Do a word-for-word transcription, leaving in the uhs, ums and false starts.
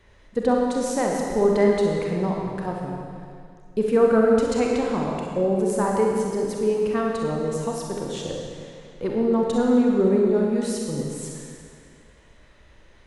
The doctor says poor Denton cannot recover. If you're going to take to heart all the sad incidents we encounter on this hospital ship, it will not only ruin your usefulness,